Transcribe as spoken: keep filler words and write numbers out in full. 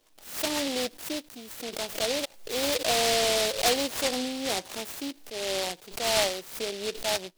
sans les pieds qui sont installés. Et euh, elle est fournie en principe, euh, en tout cas euh, si elle n'y est pas, vous